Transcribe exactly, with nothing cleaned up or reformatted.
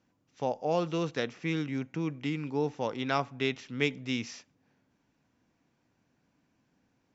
for all those that feel you two didn't go for enough dates make this